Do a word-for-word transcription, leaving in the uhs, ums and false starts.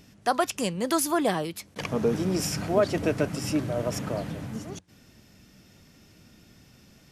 Та батьки не дозволяють. Денис, хватить це сильно розказувати.